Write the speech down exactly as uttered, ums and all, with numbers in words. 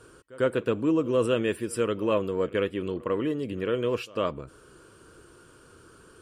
как это было глазами офицера Главного оперативного управления Генерального штаба.